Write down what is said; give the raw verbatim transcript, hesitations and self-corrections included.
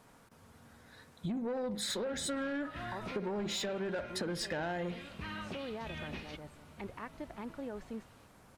You old sorcerer! The boy shouted up to the sky. Psoriatic arthritis and active ankylosing